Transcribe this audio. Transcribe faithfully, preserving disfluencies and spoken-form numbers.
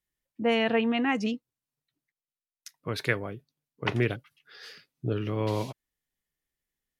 de Reimen allí. Pues qué guay. Pues mira, nos lo